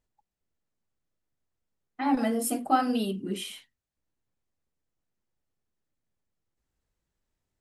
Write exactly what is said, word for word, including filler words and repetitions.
Ah, mas assim, com amigos.